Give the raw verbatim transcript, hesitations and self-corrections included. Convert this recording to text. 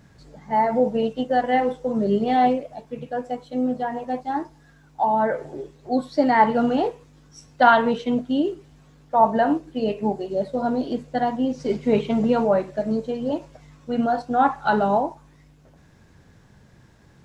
है वो वेट ही कर रहा है, उसको मिलने आए क्रिटिकल सेक्शन में जाने का चांस, और उस सिनेरियो में स्टारवेशन की प्रॉब्लम क्रिएट हो गई है। सो so, हमें इस तरह की सिचुएशन भी अवॉइड करनी चाहिए। We must not allow